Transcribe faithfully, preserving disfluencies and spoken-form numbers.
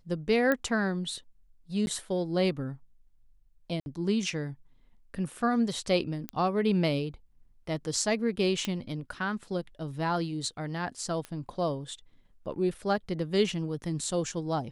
The bare terms useful labor and leisure confirm the statement already made that the segregation and conflict of values are not self-enclosed, but reflect a division within social life.